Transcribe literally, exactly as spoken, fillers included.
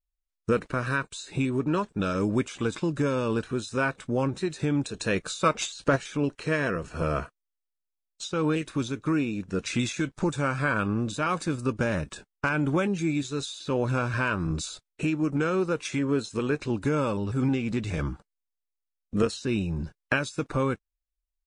That perhaps he would not know which little girl it was that wanted him to take such special care of her. So it was agreed that she should put her hands out of the bed, and when Jesus saw her hands, he would know that she was the little girl who needed him. The scene, as the poet